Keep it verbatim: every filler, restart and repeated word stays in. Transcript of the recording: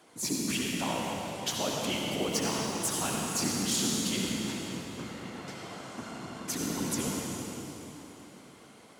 请频道传递国家财经盛宴。九九。